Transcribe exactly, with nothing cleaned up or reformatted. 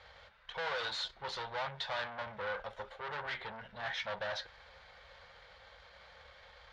Torres was a longtime member of the Puerto Rican national basketball team.